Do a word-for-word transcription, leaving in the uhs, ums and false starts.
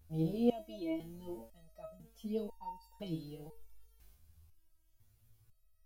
Emilia, bieno en Karintio, Aŭstrio.